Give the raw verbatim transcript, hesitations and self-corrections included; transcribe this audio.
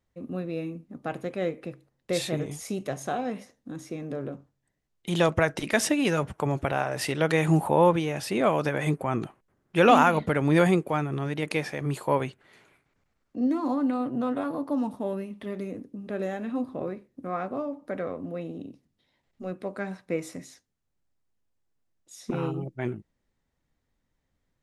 Muy bien. Aparte que, que te Sí. ejercitas, ¿sabes? Haciéndolo. ¿Y lo practicas seguido, como para decir lo que es un hobby, así, o de vez en cuando? Yo lo hago, pero muy de vez en cuando, no diría que ese es mi hobby. No, no, no lo hago como hobby. En reali- en realidad no es un hobby. Lo hago, pero muy, muy pocas veces. Ah, Sí. bueno.